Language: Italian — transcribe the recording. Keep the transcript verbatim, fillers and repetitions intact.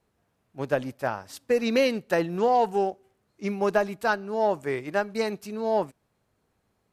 modalità, sperimenta il nuovo in modalità nuove, in ambienti nuovi.